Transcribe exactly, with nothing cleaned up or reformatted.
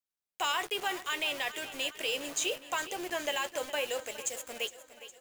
పార్థిబన్ అనే నటుడిని ప్రేమించి పంతొమ్మిది వందల తొంభైలో పెళ్లి చేసుకుంది.